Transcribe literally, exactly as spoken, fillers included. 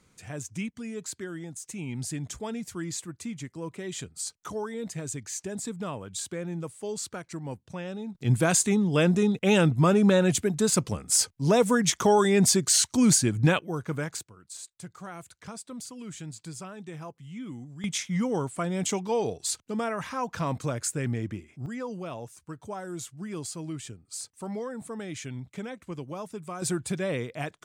has deeply experienced teams in twenty-three strategic locations. Corient has extensive knowledge spanning the full spectrum of planning, investing, lending, and money management disciplines. Leverage Corient's exclusive network of experts to craft custom solutions designed to help you reach your financial goals, no matter how complex they may be. Real wealth requires real solutions. For more information, connect with a wealth advisor today at